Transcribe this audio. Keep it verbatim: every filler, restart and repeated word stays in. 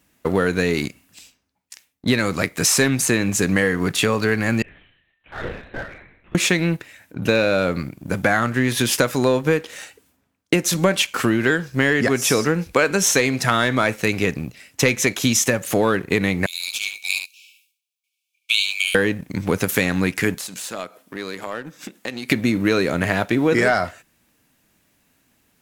where they, you know, like The Simpsons and Married with Children, and they're pushing the the boundaries of stuff a little bit. It's much cruder, Married yes. with Children, but at the same time, I think it takes a key step forward in acknowledging being married with a family could suck really hard, and you could be really unhappy with yeah. it. Yeah.